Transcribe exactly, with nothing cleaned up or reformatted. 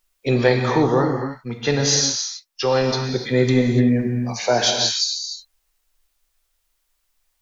In Vancouver, McInnes joined the Canadian Union of Fascists.